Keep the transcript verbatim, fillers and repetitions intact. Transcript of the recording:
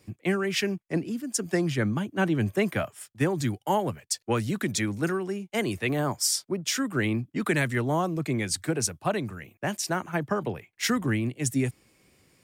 aeration, and even some things you might not even think of. They'll do all of it, while you can do literally anything else. With TruGreen, you can have your lawn looking as good as a putting green. That's not hyperbole. TruGreen is the